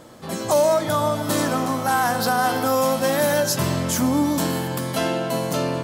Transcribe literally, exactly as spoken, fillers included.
All your little lies, I know there's truth.